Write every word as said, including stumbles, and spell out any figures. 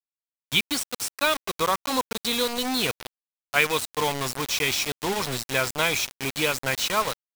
Епископ Скампо дураком определенно не был, а его скромно звучащая должность для знающих людей означала,